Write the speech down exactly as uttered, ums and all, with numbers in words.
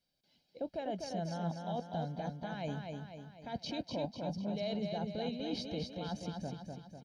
Eu quero adicionar Otan Gatai Kachiko às mulheres da playlist clássica.